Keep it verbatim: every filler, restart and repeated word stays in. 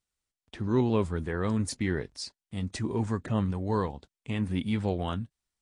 to rule over their own spirits, and to overcome the world, and the evil one?